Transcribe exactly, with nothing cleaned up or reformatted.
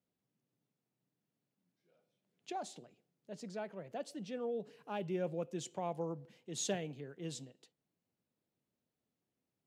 Justly. That's exactly right. That's the general idea of what this proverb is saying here, isn't it?